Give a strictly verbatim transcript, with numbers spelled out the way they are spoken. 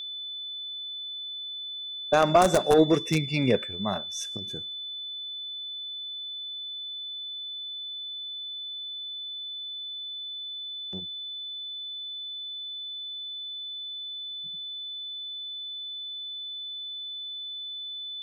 Ben bazen overthinking yapıyorum abi. Sıkıntı yok. Hı.